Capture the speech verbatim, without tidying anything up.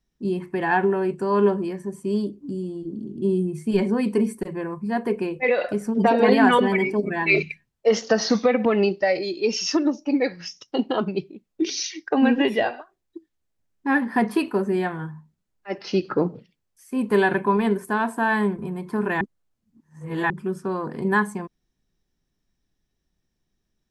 y esperarlo y todos los días así. Y, y sí, es muy triste, pero fíjate que Pero es una dame historia el basada en nombre hechos porque reales. está súper bonita y esos son los que me gustan a mí. ¿Cómo se Mm. llama? Ah, Hachiko se llama. A chico. Sí, te la recomiendo. Está basada en, en hechos reales. El- incluso nace